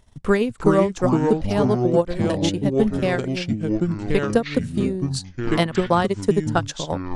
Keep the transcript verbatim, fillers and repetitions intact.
Brave girl dropped the pail of water that she had been carrying, picked up the fuse, and applied it to the touch hole.